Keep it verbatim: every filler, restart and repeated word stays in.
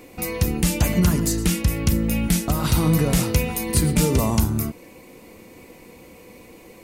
At night, I hunger to belong.